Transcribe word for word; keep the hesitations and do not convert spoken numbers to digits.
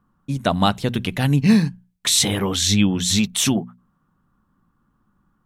ή τα μάτια του και κάνει «Ξέρω ζιου ζιτσού».